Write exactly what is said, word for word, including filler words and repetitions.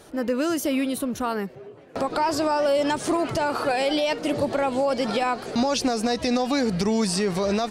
надивилися юні сумчани. Показували на фруктах електрику проводять, як. Можна знайти нових друзів,